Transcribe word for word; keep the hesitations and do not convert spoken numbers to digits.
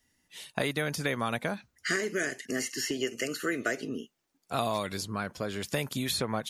How you doing today, Monica? Hi, Brad. Nice to see you, and thanks for inviting me. Oh, it is my pleasure. Thank you so much